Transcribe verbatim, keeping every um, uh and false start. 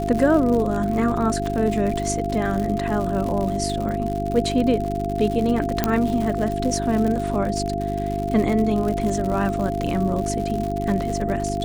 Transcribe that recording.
The girl ruler now asked Ojo to sit down and tell her all his story, which he did, beginning at the time he had left his home in the forest and ending with his arrival at the Emerald City and his arrest.